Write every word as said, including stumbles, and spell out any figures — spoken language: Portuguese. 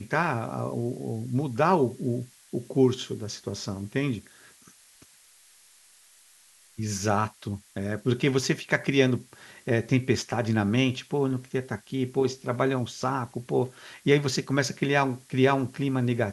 Tá, o, o, mudar o, o, o curso da situação, entende? Exato. É, porque você fica criando é, tempestade na mente, pô, eu não queria estar aqui, pô, esse trabalho é um saco, pô. E aí você começa a criar um, criar um clima negativo.